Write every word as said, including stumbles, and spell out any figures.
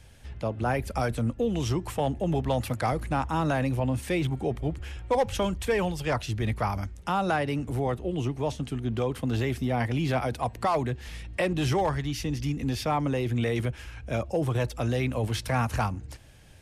Dat blijkt uit een onderzoek van Omroep Land van Kuik naar aanleiding van een Facebook-oproep waarop zo'n tweehonderd reacties binnenkwamen. Aanleiding voor het onderzoek was natuurlijk de dood van de zeventienjarige Lisa uit Apkoude en de zorgen die sindsdien in de samenleving leven uh, over het alleen over straat gaan.